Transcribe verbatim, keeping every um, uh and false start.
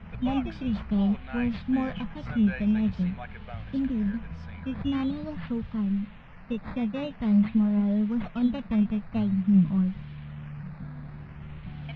Monday's response was more of a tease than ever. Indeed, his manner was so kind that several times morale was on the point of telling him off.